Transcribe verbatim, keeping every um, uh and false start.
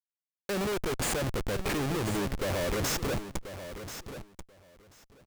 Ännu ett exempel på att kvinnor inte har rösträtt.